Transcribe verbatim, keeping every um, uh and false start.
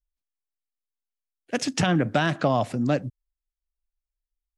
That's a time to back off and let